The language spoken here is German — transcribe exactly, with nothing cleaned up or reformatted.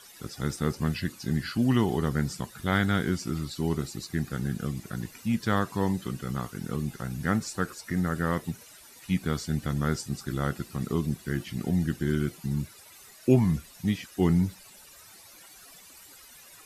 Das heißt, als man schickt es in die Schule oder wenn es noch kleiner ist, ist es so, dass das Kind dann in irgendeine Kita kommt und danach in irgendeinen Ganztagskindergarten. Kitas sind dann meistens geleitet von irgendwelchen umgebildeten, um, nicht un,